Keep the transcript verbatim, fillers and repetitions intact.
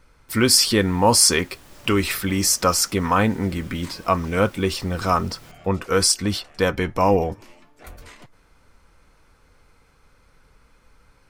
Flüsschen Mossig durchfließt das Gemeindegebiet am nördlichen Rand und östlich der Bebauung.